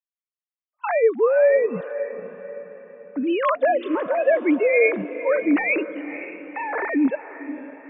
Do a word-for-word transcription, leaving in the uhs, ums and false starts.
The authors must have every day or night. And